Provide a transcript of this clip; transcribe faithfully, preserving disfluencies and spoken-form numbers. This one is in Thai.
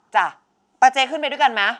จ้ะป้าเจขึ้นไปด้วยกันไหม